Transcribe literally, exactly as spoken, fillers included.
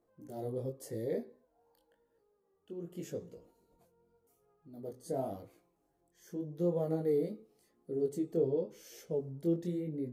দারোগা হচ্ছে তুর্কি শব্দ। নাম্বার চার, শুদ্ধ বানানে রচিত শব্দটি